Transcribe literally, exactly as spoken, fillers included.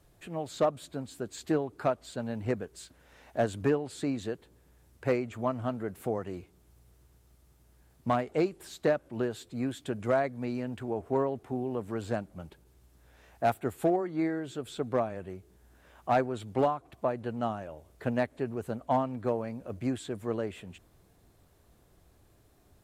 Substance that still cuts and inhibits, as Bill sees it, page one hundred forty. My eighth step list used to drag me into a whirlpool of resentment. After four years of sobriety, I was blocked by denial connected with an ongoing abusive relationship.